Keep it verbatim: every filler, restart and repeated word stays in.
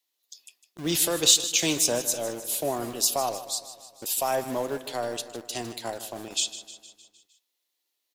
Refurbished train sets are formed as follows, with five motored cars per ten car formation.